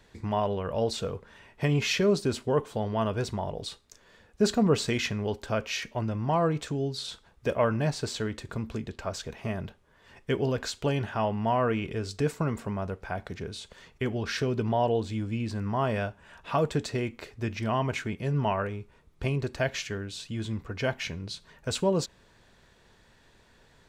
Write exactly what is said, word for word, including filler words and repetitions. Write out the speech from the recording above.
modeler also, and he shows this workflow in one of his models. This conversation will touch on the Mari tools that are necessary to complete the task at hand. It will explain how Mari is different from other packages. It will show the model's U Vs in Maya how to take the geometry in Mari, paint the textures using projections, as well as